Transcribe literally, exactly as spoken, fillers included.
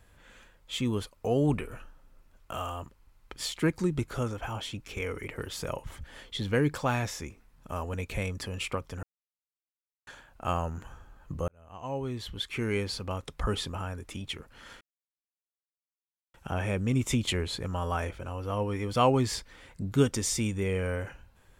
She was older, um, strictly because of how she carried herself. She was very classy uh, when it came to instructing her. Um, but I always was curious about the person behind the teacher. I had many teachers in my life, and I was always, it was always good to see their,